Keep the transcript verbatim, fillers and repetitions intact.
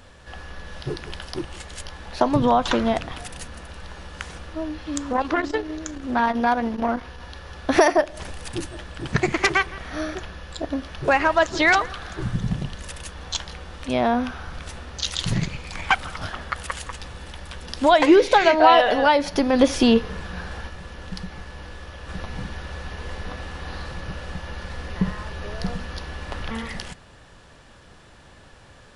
Someone's watching it. One person? Nah, not anymore. Wait, how about zero? Yeah. What, you started li uh, live streaming to see?